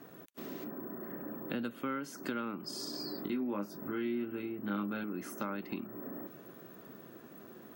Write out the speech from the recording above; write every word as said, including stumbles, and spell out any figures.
At first glance, it was really not very exciting.